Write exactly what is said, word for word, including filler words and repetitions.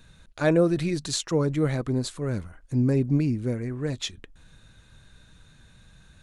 I know that he has destroyed your happiness forever and made me very wretched.